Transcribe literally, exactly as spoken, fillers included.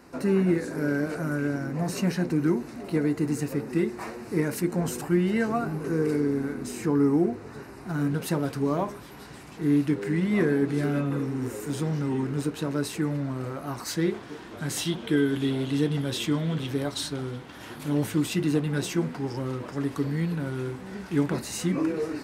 C'était euh, un ancien château d'eau qui avait été désaffecté et a fait construire euh, sur le haut un observatoire. Et depuis, eh bien, nous faisons nos, nos observations à Arcé, ainsi que les, les animations diverses. Alors on fait aussi des animations pour, pour les communes et on participe